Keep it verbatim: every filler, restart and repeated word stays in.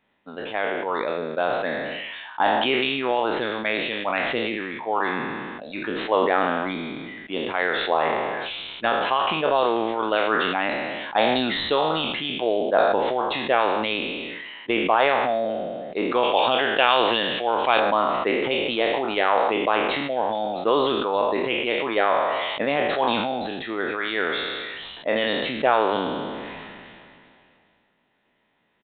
the category of investment. I'm giving you all this information. When I send you the recording, you can slow down and read the entire slide. Now, talking about over-leveraging, I, I knew so many people that before two thousand eight, they'd buy a home, it'd go up one hundred thousand dollars in four or five months, they'd take the equity out, they'd buy two more homes, those would go up, they'd take the equity out, and they had twenty homes in two or three years. And then in two thousand